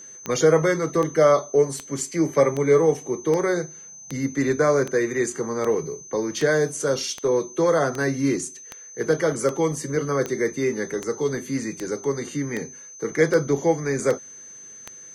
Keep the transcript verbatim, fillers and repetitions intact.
Моше Рабейну только он спустил формулировку Торы и передал это еврейскому народу. Получается, что Тора, она есть. Это как закон всемирного тяготения, как законы физики, законы химии. Только это духовный закон.